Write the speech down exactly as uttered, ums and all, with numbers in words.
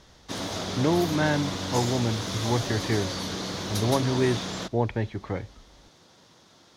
No man or woman is worth your tears, and the one who is won't make you cry.